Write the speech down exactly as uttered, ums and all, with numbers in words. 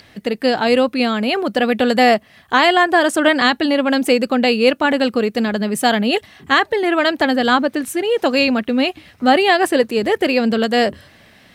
இதற்கு ஐரோப்பிய ஆணையம் உத்தரவிட்டுள்ளது. அயர்லாந்து அரசுடன் ஆப்பிள் நிறுவனம் செய்து கொண்ட ஏற்பாடுகள் குறித்து நடந்த விசாரணையில் ஆப்பிள் நிறுவனம் தனது லாபத்தில் சிறிய தொகையை மட்டுமே வரியாக செலுத்தியது தெரியவந்துள்ளது.